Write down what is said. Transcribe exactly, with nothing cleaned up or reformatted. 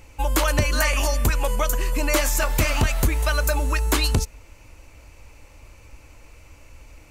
I'm a boy and they late home with my brother in the S L K. Mike Creek, Alabama with beach.